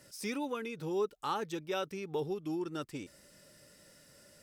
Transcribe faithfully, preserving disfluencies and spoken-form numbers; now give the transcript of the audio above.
સિરુવણી ધોધ આ જગ્યાથી બહુ દૂર નથી.